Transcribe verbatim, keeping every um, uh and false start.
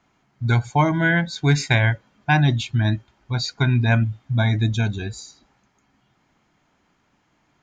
The former Swissair management was condemned by the judges.